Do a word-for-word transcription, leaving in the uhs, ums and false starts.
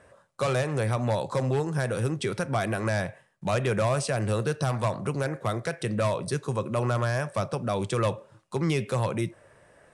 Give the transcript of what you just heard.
Có lẽ người hâm mộ không muốn hai đội hứng chịu thất bại nặng nề, bởi điều đó sẽ ảnh hưởng tới tham vọng rút ngắn khoảng cách trình độ giữa khu vực Đông Nam Á và top đầu châu lục, cũng như cơ hội đi